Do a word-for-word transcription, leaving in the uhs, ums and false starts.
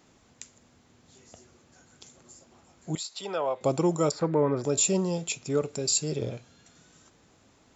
устинова подруга особого назначения четвертая серия